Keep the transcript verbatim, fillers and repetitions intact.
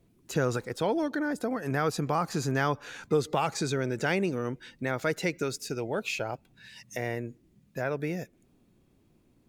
Taylor's like, it's all organized, don't worry. And now it's in boxes, and now those boxes are in the dining room. Now, if I take those to the workshop, and that'll be it.